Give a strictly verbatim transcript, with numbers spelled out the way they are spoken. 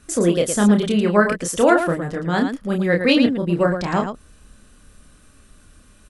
easily get someone to do your work at the store for another month when your agreement will be worked out.